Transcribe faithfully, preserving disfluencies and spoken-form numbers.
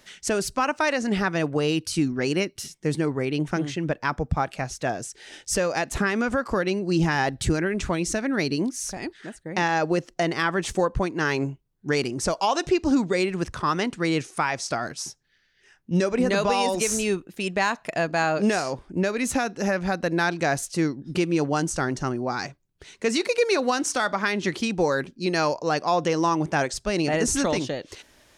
So Spotify doesn't have a way to rate it. There's no rating function, mm. but Apple Podcasts does. So at time of recording, we had two hundred twenty-seven ratings. Okay, that's great. Uh, with an average four point nine rating. So all the people who rated with comment rated five stars. Nobody had Nobody's the balls. Given you feedback about... No, nobody's had have had the nalgas to give me a one star and tell me why. Because you could give me a one star behind your keyboard, you know, like all day long without explaining it. That is troll shit.